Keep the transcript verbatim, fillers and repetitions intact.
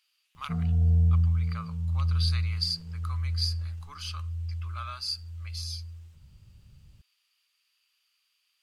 Marvel ha publicado cuatro series de cómics en curso tituladas Miss